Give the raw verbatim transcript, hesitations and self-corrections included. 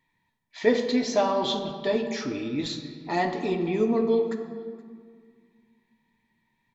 fifty thousand date trees and innumerable